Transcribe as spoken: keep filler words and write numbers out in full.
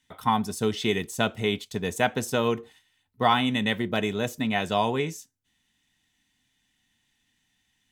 dot com's associated subpage to this episode. Brian and everybody listening, as always,